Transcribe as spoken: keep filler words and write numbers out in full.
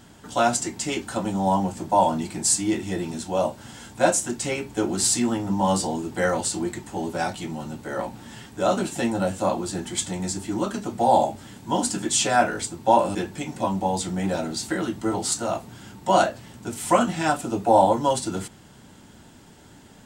plastic tape coming along with the ball, and you can see it hitting as well. That's the tape that was sealing the muzzle of the barrel so we could pull a vacuum on the barrel. The other thing that I thought was interesting is if you look at the ball, most of it shatters. The ball that ping pong balls are made out of is fairly brittle stuff. But the front half of the ball, or most of the